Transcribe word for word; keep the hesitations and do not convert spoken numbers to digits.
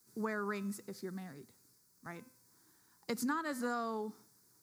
wear rings if you're married, right? It's not as though